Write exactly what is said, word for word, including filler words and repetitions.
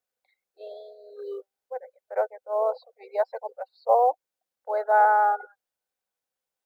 Y bueno, y espero que todo eso que hoy día se conversó pueda